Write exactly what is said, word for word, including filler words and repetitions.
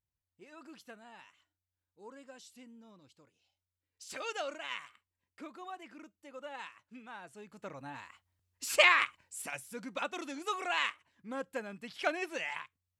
よく来たな。俺が四天王の一人。そうだおら、ここまで来るってことはまあそういうことだろうな。しゃあ早速バトルでうぞこら。待ったなんて聞かねえぜ。